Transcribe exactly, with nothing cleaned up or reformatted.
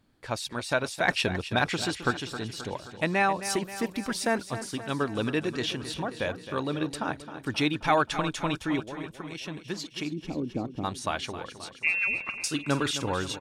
customer satisfaction with mattresses purchased in-store. And now, save fifty percent on Sleep Number limited edition smart bed for a limited time. For J D Power twenty twenty-three award information, visit j d power dot com slash awards. Sleep Number stores